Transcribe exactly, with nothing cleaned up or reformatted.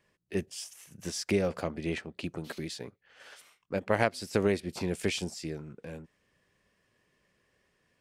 it's the scale of computation will keep increasing. And perhaps it's a race between efficiency and, and